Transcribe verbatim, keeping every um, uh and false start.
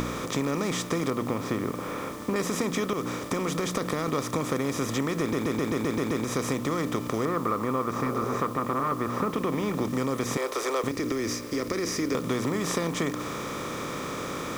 na esteira do Conselho. Nesse sentido, temos destacado as conferências de Medellín, sessenta e oito, Puebla, mil novecentos e setenta e nove, Santo Domingo, mil novecentos e noventa e dois e Aparecida, dois mil e sete,